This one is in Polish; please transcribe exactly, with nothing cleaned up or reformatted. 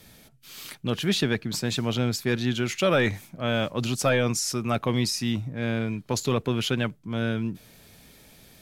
No oczywiście w jakimś sensie możemy stwierdzić, że już wczoraj odrzucając na komisji postulat podwyższenia